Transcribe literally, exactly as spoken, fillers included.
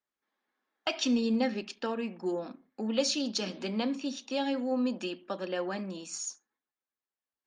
Akken yenna Victor Hugo, ulac i iǧehden am tikti iwumi i d-yewweḍ lawan-is.